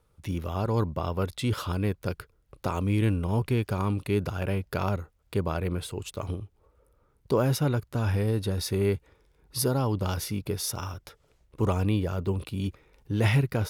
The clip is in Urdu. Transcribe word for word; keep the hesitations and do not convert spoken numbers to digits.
دیوار اور باورچی خانے تک تعمیر نو کے کام کے دائرہ کار کے بارے میں سوچتا ہوں تو ایسا لگتا ہے جیسے ذرا اداسی کے ساتھ پرانی یادوں کی لہر کا